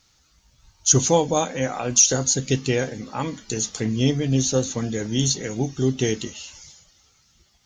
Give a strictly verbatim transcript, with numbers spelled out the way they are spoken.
Zuvor war er als Staatssekretär im Amt des Premierministers von der Wies Eroglu tätig.